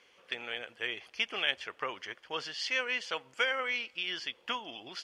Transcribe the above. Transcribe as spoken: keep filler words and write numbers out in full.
The Key to Nature project was a series of very easy tools